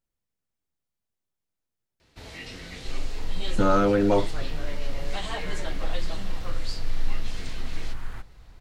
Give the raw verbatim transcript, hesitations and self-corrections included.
Ah, é um animal.